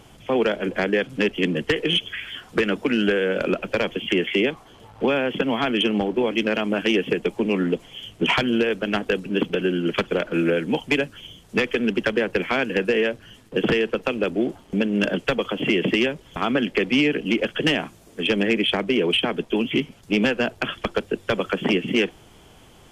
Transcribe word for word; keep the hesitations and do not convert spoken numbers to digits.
فور الإعلان هذه النتائج بين كل الأطراف السياسية، وسنعالج الموضوع لنرى ما هي ستكون الحل بالنسبة للفترة المقبلة. لكن بطبيعة الحال هذا سيتطلب من الطبقة السياسية عمل كبير لإقناع الجماهير الشعبية والشعب التونسي لماذا أخفقت الطبقة السياسية